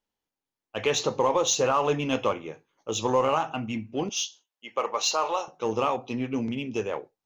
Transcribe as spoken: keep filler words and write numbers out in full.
Aquesta prova serà eliminatòria, es valorarà amb vint punts i per passar-la caldrà obtenir-ne un mínim de deu.